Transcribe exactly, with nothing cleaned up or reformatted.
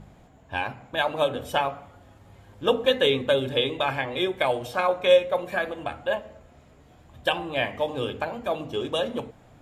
Hả? Mấy ông hơn được sao? Lúc cái tiền từ thiện bà Hằng yêu cầu sao kê công khai minh bạch đó, trăm ngàn con người tấn công chửi bới nhục